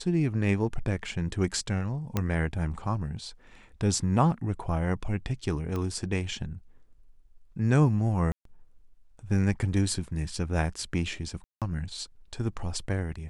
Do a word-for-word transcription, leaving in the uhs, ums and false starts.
capacity of naval protection to external or maritime commerce does not require particular elucidation, no more than the conduciveness of that species of commerce to the prosperity